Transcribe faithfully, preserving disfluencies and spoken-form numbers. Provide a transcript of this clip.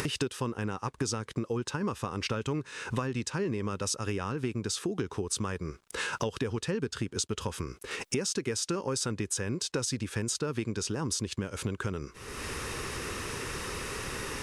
berichtet von einer abgesagten Oldtimer-Veranstaltung, weil die Teilnehmer das Areal wegen des Vogelkots meiden. Auch der Hotelbetrieb ist betroffen. Erste Gäste äußern dezent, dass sie die Fenster wegen des Lärms nicht mehr öffnen können.